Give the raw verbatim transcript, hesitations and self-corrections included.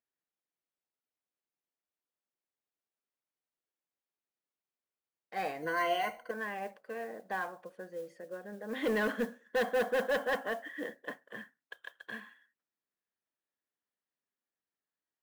É, na época, na época dava pra fazer isso, agora não dá mais não.